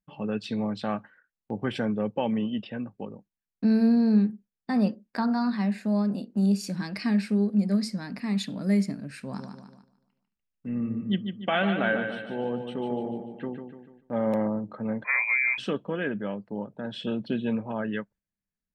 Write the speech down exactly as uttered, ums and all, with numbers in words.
好的情况下，我会选择报名一天的活动。嗯，那你刚刚还说你你喜欢看书，你都喜欢看什么类型的书啊？嗯，一般来说就就嗯、呃可能社科类的比较多，但是最近的话也